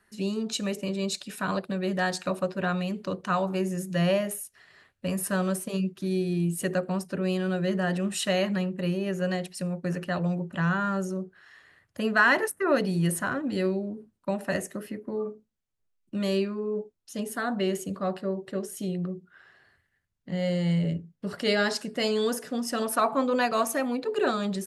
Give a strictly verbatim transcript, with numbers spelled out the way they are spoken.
vinte, mas tem gente que fala que, na verdade, que é o faturamento total vezes dez, pensando assim que você está construindo, na verdade, um share na empresa, né? Tipo assim, uma coisa que é a longo prazo. Tem várias teorias, sabe? Eu confesso que eu fico meio sem saber, assim, qual que eu, que eu sigo. É, porque eu acho que tem umas que funcionam só quando o negócio é muito grande,